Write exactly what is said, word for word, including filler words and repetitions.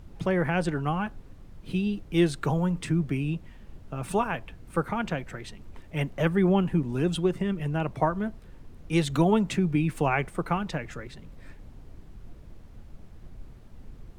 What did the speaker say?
player has it or not, he is going to be uh, flagged for contact tracing. And everyone who lives with him in that apartment is going to be flagged for contact tracing.